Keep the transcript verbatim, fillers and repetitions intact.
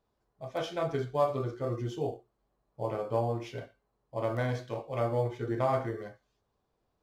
Affascinante sguardo del caro Gesù, ora dolce, ora mesto, ora gonfio di lacrime.